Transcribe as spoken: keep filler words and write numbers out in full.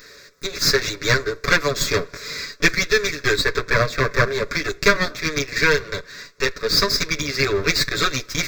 Il s'agit bien de prévention. Depuis deux mille deux, cette opération a permis à plus de quarante-huit mille jeunes d'être sensibilisés aux risques auditifs